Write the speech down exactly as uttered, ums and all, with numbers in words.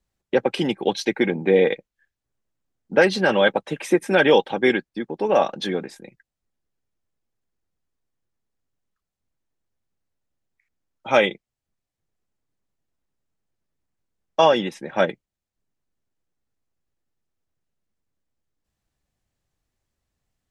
やっぱ筋肉落ちてくるんで、大事なのはやっぱ適切な量を食べるっていうことが重要ですね。はい。ああ、いいですね。はい。